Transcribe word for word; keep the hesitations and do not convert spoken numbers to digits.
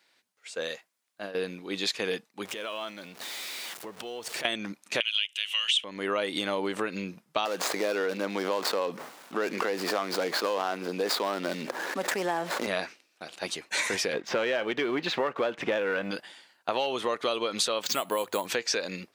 per se. And we just kind of, we get on, and we're both kind of, kind of like diverse when we write. You know, we've written ballads together, and then we've also written crazy songs like Slow Hands and this one, and which we love. Yeah, thank you, appreciate it. So yeah, we do. We just work well together, and I've always worked well with him. So if it's not broke, don't fix it. And